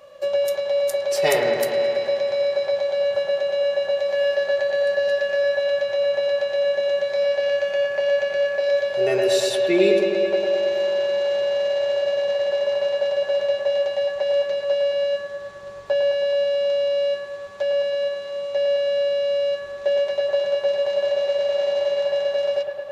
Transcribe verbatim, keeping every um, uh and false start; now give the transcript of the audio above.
ten, and then the speed,